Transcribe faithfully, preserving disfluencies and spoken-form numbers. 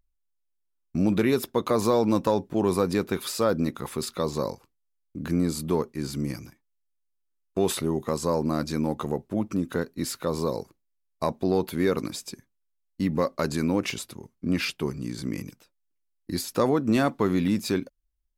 Мудрец показал на толпу разодетых всадников и сказал: «Гнездо измены». После указал на одинокого путника и сказал: «Оплот верности, ибо одиночеству ничто не изменит». И с того дня повелитель